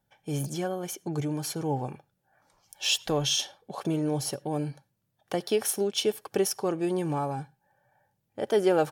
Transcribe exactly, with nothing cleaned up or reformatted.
и сделалось угрюмо суровым. «Что ж», — ухмыльнулся он, — «таких случаев к прискорбию немало. Это дело